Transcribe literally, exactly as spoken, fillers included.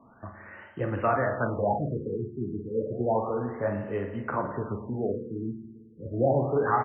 Jamen så er det altså en verden tilbage til det, det er jo Frederiksberg, vi kom til for tyve år siden. Vi har jo haft